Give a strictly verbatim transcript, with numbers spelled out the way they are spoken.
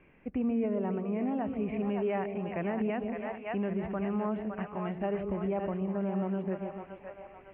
Siete y media de la mañana, las seis y media en Canarias, y nos disponemos a comenzar este día poniéndolo en manos de Dios.